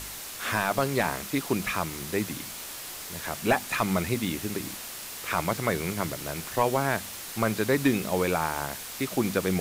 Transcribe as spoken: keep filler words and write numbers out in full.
หาบางอย่างที่คุณทำได้ดีนะครับและทำมันให้ดีขึ้นไปอีกถามว่าทำไมถึงต้องทำแบบนั้นเพราะว่ามันจะได้ดึงเอาเวลาที่คุณจะไปโม